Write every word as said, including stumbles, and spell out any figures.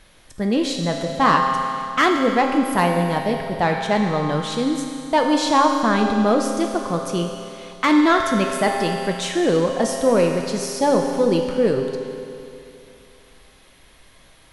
explanation of the fact, and the reconciling of it with our general notions, that we shall find most difficulty, and not in accepting for true a story which is so fully proved,